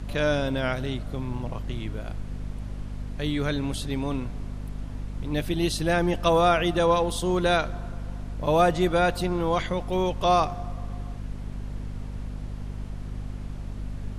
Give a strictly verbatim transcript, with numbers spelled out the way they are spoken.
كان عليكم رقيبا. أيها المسلمون، إن في الإسلام قواعد وأصولا وواجبات وحقوقا